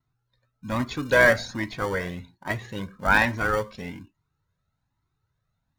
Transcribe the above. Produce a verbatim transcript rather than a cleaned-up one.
Don't you dare switch away. I think rhymes are okay.